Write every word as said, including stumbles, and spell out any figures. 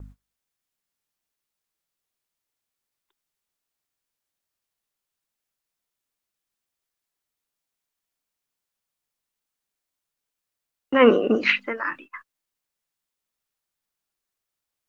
那你你是在哪里呀？